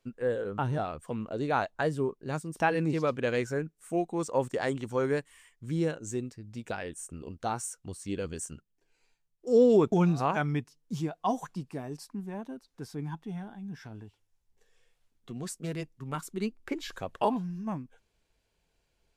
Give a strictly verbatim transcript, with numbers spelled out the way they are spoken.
äh, Ach, ja, vom, also egal. Also, lass uns das Thema wieder wechseln. Fokus auf die eigentliche Folge. Wir sind die Geilsten und das muss jeder wissen. Oh, und damit ihr auch die Geilsten werdet, deswegen habt ihr hier eingeschaltet. Du musst mir den, du machst mir den Pinch Cup. Oh Mann.